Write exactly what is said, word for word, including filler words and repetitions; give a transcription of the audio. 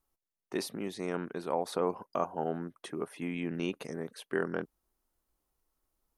This museum is also a home to a few unique and experimental